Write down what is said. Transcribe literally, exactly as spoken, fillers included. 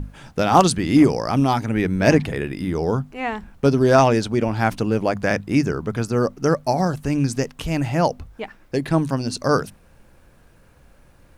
then I'll just be Eeyore. I'm not going to be a medicated Eeyore. Yeah. But the reality is we don't have to live like that either, because there there are things that can help. Yeah. That come from this earth.